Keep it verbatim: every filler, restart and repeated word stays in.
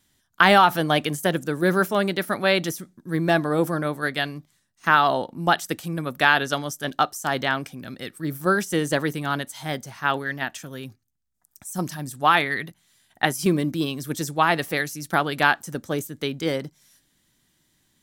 I often, like, instead of the river flowing a different way, just remember over and over again how much the kingdom of God is almost an upside-down kingdom. It reverses everything on its head to how we're naturally sometimes wired as human beings, which is why the Pharisees probably got to the place that they did.